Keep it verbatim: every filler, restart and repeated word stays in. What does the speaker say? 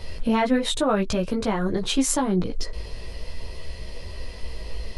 He had her story taken down and she signed it.